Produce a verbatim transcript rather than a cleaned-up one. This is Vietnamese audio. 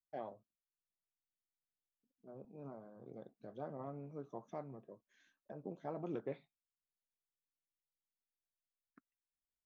ảo. Đấy, nên là, là cảm giác nó hơi khó khăn mà kiểu em cũng khá là bất lực ấy.